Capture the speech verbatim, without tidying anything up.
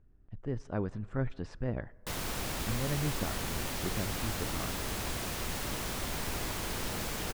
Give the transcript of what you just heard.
At this I was in fresh despair, and then a new thought began to seize upon me.